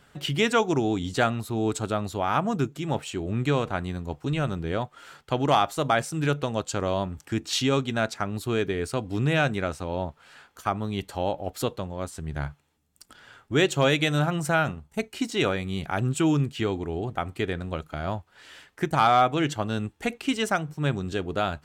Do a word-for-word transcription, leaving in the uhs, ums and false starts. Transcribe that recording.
기계적으로 이 장소, 저 장소 아무 느낌 없이 옮겨 다니는 것 뿐이었는데요. 더불어 앞서 말씀드렸던 것처럼 그 지역이나 장소에 대해서 문외한이라서 감흥이 더 없었던 것 같습니다. 왜 저에게는 항상 패키지 여행이 안 좋은 기억으로 남게 되는 걸까요? 그 답을 저는 패키지 상품의 문제보다